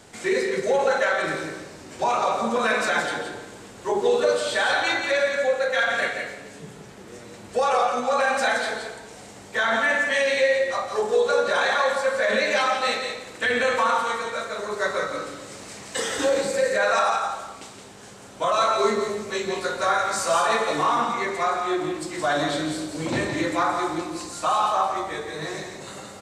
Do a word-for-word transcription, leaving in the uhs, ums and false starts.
placed before the cabinet for approval and sanction. Proposal shall be placed before the cabinet for approval and sanction. Cabinet में ये proposal जाएगा, उससे पहले ही आपने tender pass हो इकहत्तर करोड़ का कर दिया। तो इससे ज्यादा बड़ा कोई प्रूफ नहीं हो सकता कि सारे तमाम डीएफआर के रूल्स की वायलेशंस हुई है। डीएफआर के रूल्स साफ साफ ही कहते हैं